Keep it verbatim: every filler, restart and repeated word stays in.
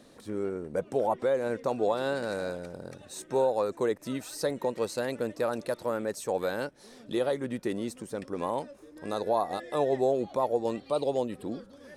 Euh, ben pour rappel, hein, le tambourin, euh, sport collectif cinq contre cinq, un terrain de quatre-vingts mètres sur vingt. Les règles du tennis tout simplement. On a droit à un rebond ou pas, rebond, pas de rebond du tout.